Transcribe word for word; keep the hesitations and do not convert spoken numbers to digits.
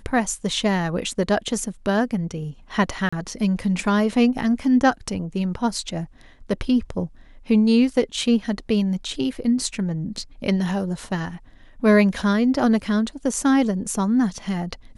press the share which the Duchess of Burgundy had had in contriving and conducting the imposture, the people, who knew that she had been the chief instrument in the whole affair, were inclined, on account of the silence on that head